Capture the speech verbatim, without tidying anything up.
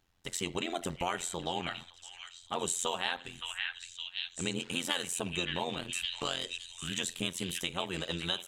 Like, say, Woody went to Barcelona. I was so happy. I mean, he, he's had some good moments, but you just can't seem to stay healthy, and that's